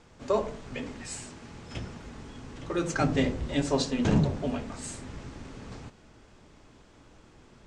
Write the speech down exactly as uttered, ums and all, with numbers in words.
と便利です。これを使って演奏してみたいと思います。